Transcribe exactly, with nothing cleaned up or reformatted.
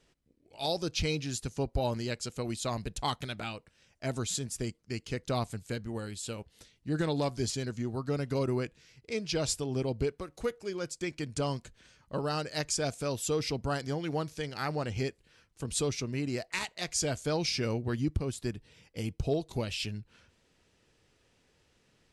all the changes to football in the X F L we saw and been talking about ever since they, they kicked off in February. So you're going to love this interview. We're going to go to it in just a little bit. But quickly, let's dink and dunk around X F L social. Brian, the only one thing I want to hit from social media, at X F L Show, where you posted a poll question.